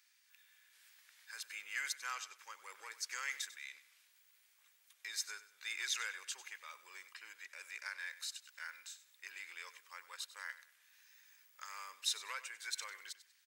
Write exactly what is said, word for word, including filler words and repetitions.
has been used now to the point where what it's going to mean is that the Israel you're talking about will include the, uh, the annexed and illegally occupied West Bank. Um, so the right to exist argument is